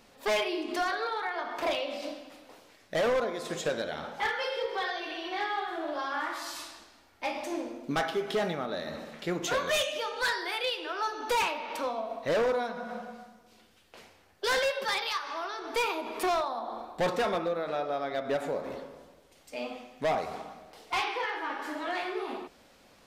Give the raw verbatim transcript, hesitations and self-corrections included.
Ferito, allora l'ho preso. E ora che succederà? E che ballerina lo lasci. E tu? Ma che, che animale è? Che uccello? Ma che ballerino, l'ho detto. E ora? Lo liberiamo, l'ho detto. Portiamo allora la, la, la gabbia fuori. Sì. Vai. E come faccio con le